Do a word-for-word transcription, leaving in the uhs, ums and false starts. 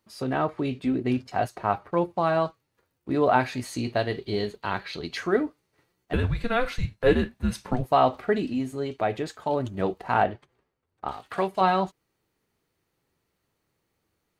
So now if we do the test path profile, we will actually see that it is actually true. And then we can actually edit this profile pretty easily by just calling notepad uh, profile.